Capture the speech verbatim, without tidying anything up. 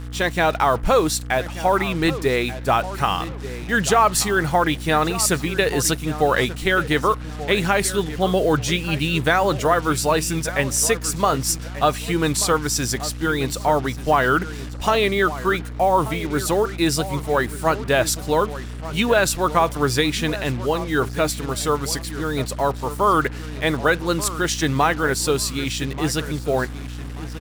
check out our post at hardy midday dot com. Your jobs here in Hardy County: Savita is looking for a caregiver, a high school diploma or G E D, valid driver's license, and six months of human services experience are required. Pioneer Creek R V Resort is looking for a front desk clerk. U S work authorization and one year of customer service experience are preferred. And Redlands Christian Migrant Association is looking for an